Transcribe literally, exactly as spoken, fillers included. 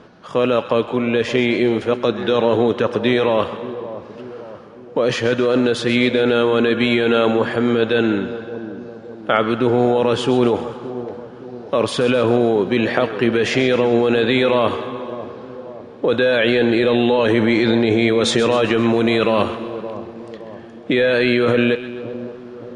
خلق كل شيء فقدره تقديرا، وأشهد أن سيدنا ونبينا محمدًا عبده ورسوله أرسله بالحق بشيرا ونذيرا وداعيا إلى الله بإذنه وسراجا منيرا. يا أيها الذين